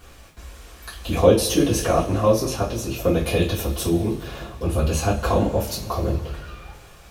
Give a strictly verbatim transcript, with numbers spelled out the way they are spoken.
Die Holztür des Gartenhauses hatte sich von der Kälte verzogen und war deshalb kaum aufzubekommen.